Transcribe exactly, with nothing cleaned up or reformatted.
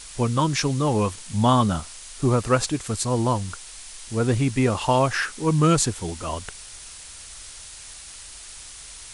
For none shall know of Mana, who hath rested for so long, whether he be a harsh or merciful God.